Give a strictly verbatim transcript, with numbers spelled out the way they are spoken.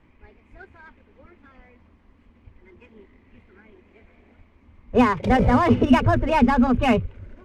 Like, it's so soft that the board's hard, and I'm getting used to riding it differently. Yeah, the, the one, you got close to the edge, that was a little scary.